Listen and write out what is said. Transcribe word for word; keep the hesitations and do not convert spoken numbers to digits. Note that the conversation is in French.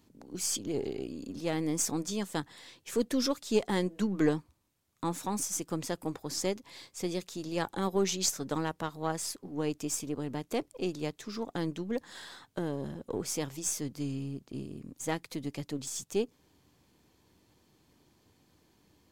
ou s'il y a un incendie. Enfin, il faut toujours qu'il y ait un double. En France, c'est comme ça qu'on procède, c'est-à-dire qu'il y a un registre dans la paroisse où a été célébré le baptême et il y a toujours un double euh, au service des, des actes de catholicité.